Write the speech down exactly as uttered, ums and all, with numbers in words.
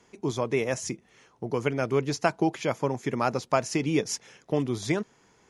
os O D S. O governador destacou que já foram firmadas parcerias com duzentos